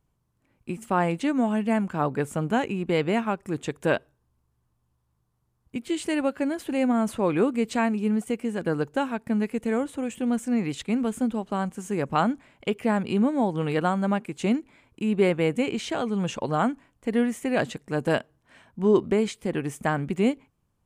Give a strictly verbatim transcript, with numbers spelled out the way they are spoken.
İtfaiyeci Muharrem kavgasında İBB haklı çıktı. İçişleri Bakanı Süleyman Soylu, geçen yirmi sekiz Aralık'ta hakkındaki terör soruşturmasına ilişkin basın toplantısı yapan Ekrem İmamoğlu'nu yalanlamak için İBB'de işe alınmış olan teröristleri açıkladı. Bu beş teröristten biri